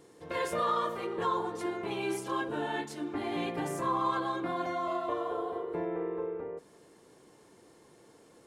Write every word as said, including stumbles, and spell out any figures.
There's nothing known to beast or bird to make a solemn